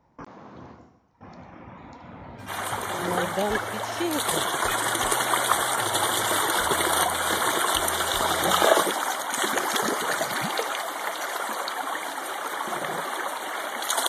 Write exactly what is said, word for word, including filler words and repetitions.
Майдан печенька.